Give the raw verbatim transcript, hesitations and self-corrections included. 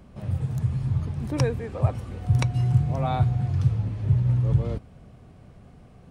Tu eres mi papá. Hola.